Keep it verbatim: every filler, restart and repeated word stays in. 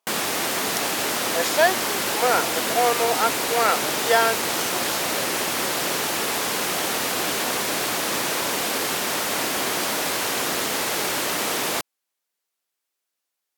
Ɛhyɛn tuntum a ne kɔn no ato a obiara nte so.